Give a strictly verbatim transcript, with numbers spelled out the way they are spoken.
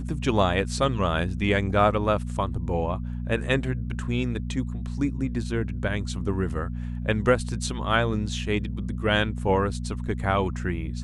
of July at sunrise, the Jangada left Fonteboa and entered between the two completely deserted banks of the river and breasted some islands shaded with the grand forests of cacao trees.